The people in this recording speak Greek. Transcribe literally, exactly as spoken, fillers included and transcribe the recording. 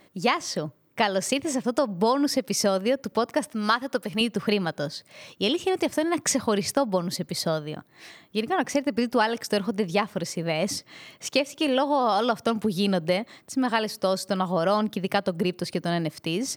Γεια σου! Καλώς ήρθες σε αυτό το bonus επεισόδιο του podcast «Μάθε το παιχνίδι του χρήματος». Η αλήθεια είναι ότι αυτό είναι ένα ξεχωριστό bonus επεισόδιο. Γενικά, να ξέρετε, επειδή του Άλεξ του έρχονται διάφορες ιδέες, σκέφτηκε λόγω όλων αυτών που γίνονται, τις μεγάλες πτώσεις των αγορών και ειδικά των κρύπτος και των εν εφ τις,